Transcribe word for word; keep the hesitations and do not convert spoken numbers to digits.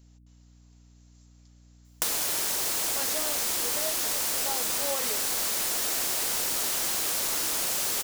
Пожалуйста, дайте мне сюда болик.